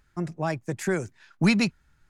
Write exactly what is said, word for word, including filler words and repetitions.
like the truth. We be